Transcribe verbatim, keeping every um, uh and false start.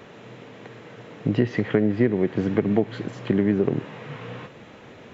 Где синхронизировать Sberbox с телевизором?